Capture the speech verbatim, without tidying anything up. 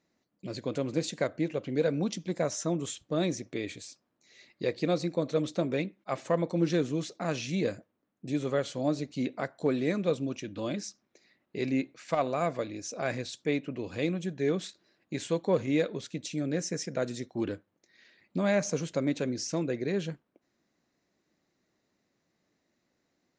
Nós encontramos neste capítulo a primeira multiplicação dos pães e peixes. E aqui nós encontramos também a forma como Jesus agia. Diz o verso onze que, acolhendo as multidões, ele falava-lhes a respeito do reino de Deus e socorria os que tinham necessidade de cura. Não é essa justamente a missão da igreja?